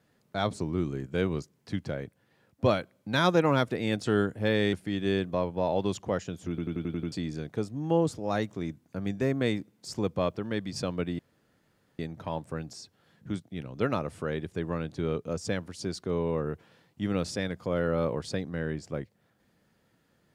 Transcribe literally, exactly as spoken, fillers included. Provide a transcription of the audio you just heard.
Absolutely. That was too tight. But now they don't have to answer, hey, defeated, blah, blah, blah, all those questions through the season. Because most likely, I mean, they may slip up. There may be somebody in conference who's, you know, they're not afraid if they run into a, a San Francisco or even a Santa Clara or Saint Mary's. Like,